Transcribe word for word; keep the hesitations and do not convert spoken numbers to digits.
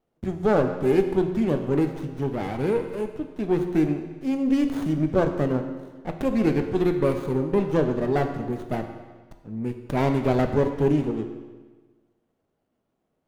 più volte continua a volerci giocare e tutti questi indizi mi portano a capire che potrebbe essere un bel gioco. Tra l'altro questa meccanica alla Puerto Rico che